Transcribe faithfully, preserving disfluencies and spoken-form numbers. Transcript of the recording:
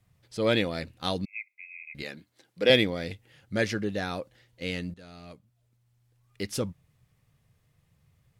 So anyway, I'll again. But anyway, measured it out, and uh, it's a